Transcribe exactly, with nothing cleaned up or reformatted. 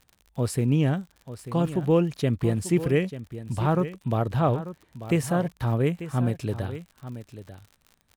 Oceania korfball championship ᱨᱮ ᱵᱷᱟᱨᱚᱛ ᱵᱟᱨᱫᱷᱟᱣ ᱛᱮᱥᱟᱨ ᱴᱷᱟᱣᱮ ᱦᱟᱢᱮᱴ ᱞᱮᱫᱟ ᱾